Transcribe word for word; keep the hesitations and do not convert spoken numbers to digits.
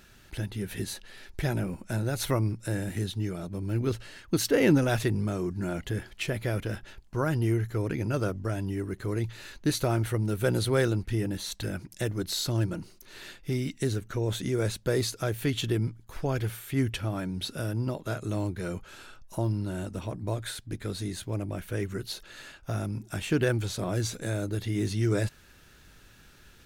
Plenty of his piano. Uh, that's from uh, his new album. And we'll we'll stay in the Latin mode now to check out a brand new recording, another brand new recording, this time from the Venezuelan pianist uh, Edward Simon. He is, of course, U S based. I featured him quite a few times uh, not that long ago on uh, the Hot Box because he's one of my favourites. Um, I should emphasise uh, that he is U S